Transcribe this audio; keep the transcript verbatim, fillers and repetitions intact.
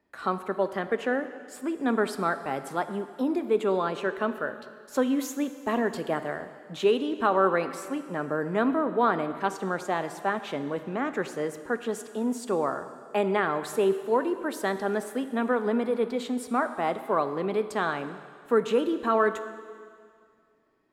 Comfortable temperature? Sleep Number smart beds let you individualize your comfort, so you sleep better together. J D Power ranks Sleep Number number one in customer satisfaction with mattresses purchased in-store. And now save forty percent on the Sleep Number limited edition smart bed for a limited time. For J D Power